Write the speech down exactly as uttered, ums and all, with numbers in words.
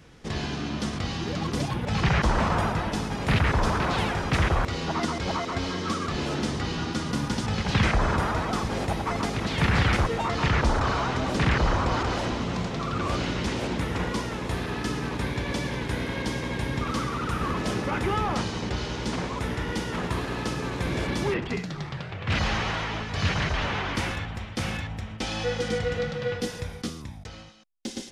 Wicked!